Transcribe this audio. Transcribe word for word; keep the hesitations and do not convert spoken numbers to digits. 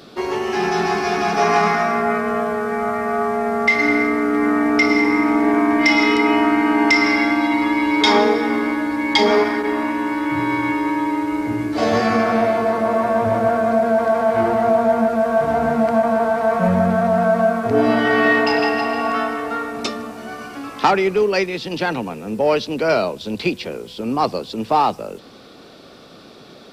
How do you do, ladies and gentlemen, and boys and girls, and teachers, and mothers and fathers?